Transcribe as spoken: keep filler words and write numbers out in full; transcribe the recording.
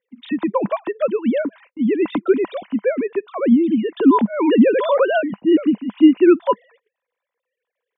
C'était pas encore pas de rien. Il y avait ces connaissances qui permettaient de travailler exactement. On a dit à la voilà, ici, ici, ici, c'est le prof.